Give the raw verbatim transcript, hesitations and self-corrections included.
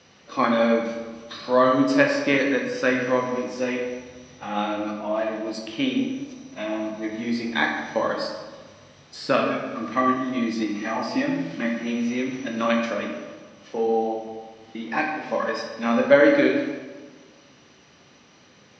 kind of pro-test kit, let's say, for argument's sake, um, I was keen um, with using Aquaforest. So I'm currently using calcium, magnesium and nitrate for the Aquaforest. Now they're very good.